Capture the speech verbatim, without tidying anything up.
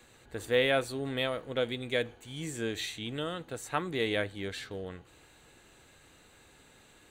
Das wäre ja so mehr oder weniger diese Schiene. Das haben wir ja hier schon.